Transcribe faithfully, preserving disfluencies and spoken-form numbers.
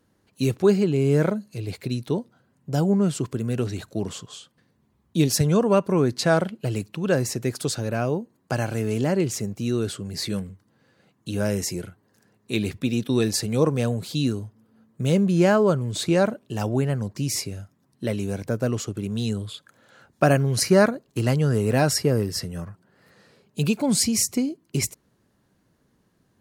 Y después de leer el escrito, da uno de sus primeros discursos. Y el Señor va a aprovechar la lectura de ese texto sagrado para revelar el sentido de su misión. Y va a decir: el Espíritu del Señor me ha ungido, me ha enviado a anunciar la buena noticia, la libertad a los oprimidos, para anunciar el año de gracia del Señor. ¿En qué consiste este